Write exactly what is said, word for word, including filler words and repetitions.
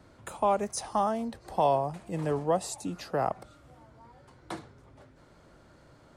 caught its hind paw in the rusty trap.